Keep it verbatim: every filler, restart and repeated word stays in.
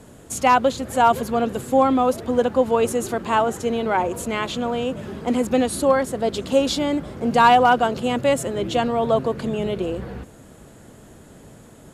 established itself as one of the foremost political voices for Palestinian rights nationally and has been a source of education and dialogue on campus and the general local community.